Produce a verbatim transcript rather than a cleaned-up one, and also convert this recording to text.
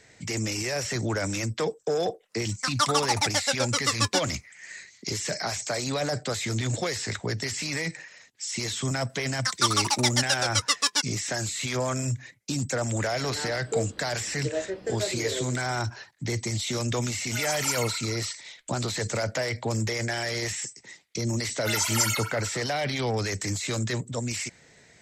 de medida de aseguramiento o el tipo de prisión que se impone. Es, hasta ahí va la actuación de un juez. El juez decide si es una pena, eh, una eh, sanción intramural, o sea, con cárcel, o si es una detención domiciliaria, o si es cuando se trata de condena es en un establecimiento carcelario o detención de domiciliaria.